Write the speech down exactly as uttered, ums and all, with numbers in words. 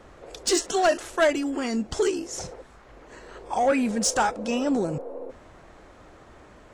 Just let Freddy win, please. Or even stop gambling.